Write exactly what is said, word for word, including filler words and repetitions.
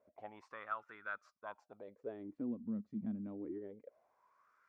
can he stay healthy? That's that's the big thing. Phillip Brooks, you kind of know what you're going to get.